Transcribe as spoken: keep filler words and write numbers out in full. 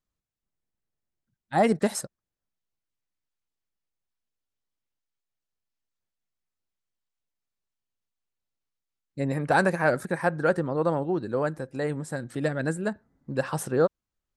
عادي بتحصل. يعني انت عندك على فكره لحد دلوقتي الموضوع ده موجود، اللي هو انت تلاقي مثلا في لعبه نازله، ده حصريات،